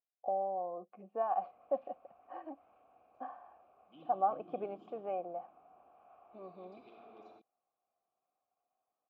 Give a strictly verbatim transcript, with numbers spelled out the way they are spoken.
Oo, güzel. Tamam, iki bin üç yüz elli. Hı hı.